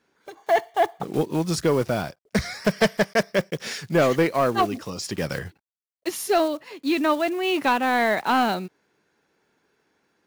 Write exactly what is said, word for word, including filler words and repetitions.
we'll, we'll just go with that. No, they are really close together. So, you know, when we got our um